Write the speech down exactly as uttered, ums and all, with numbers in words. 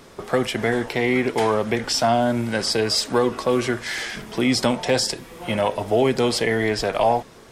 Approach a barricade or a big sign that says road closure, please don't test it. You know, avoid those areas at all.